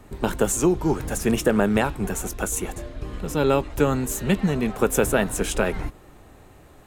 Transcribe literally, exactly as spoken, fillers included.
macht das so gut, dass wir nicht einmal merken, dass es passiert. Das erlaubt uns, mitten in den Prozess einzusteigen.